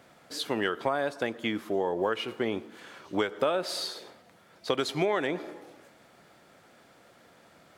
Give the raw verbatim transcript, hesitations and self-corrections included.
From your class, thank you for worshiping with us. So this morning,